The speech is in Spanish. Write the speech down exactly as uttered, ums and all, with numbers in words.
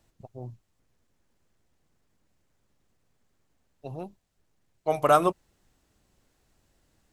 Ujú, ujú. Comprando.